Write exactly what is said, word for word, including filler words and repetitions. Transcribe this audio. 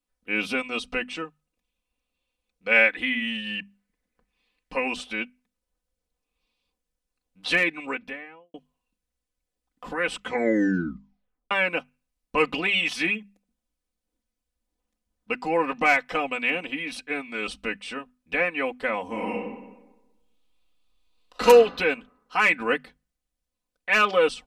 is in this picture that he posted. Jaden Riddell, Chris Cole, and Puglisi, the quarterback coming in, he's in this picture. Daniel Calhoun, Colton Heinrich, Ellis